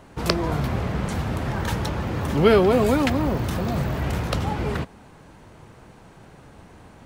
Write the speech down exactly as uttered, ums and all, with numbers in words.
Will, Will, Will, Will. Come on.